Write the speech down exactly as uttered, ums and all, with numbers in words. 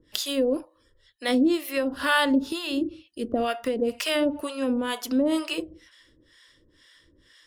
kiu, na hivyo hali hii itawapelekea kunywa maji mengi